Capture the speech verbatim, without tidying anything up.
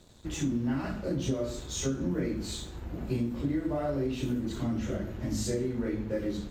to not adjust certain rates in clear violation of his contract and set a rate that is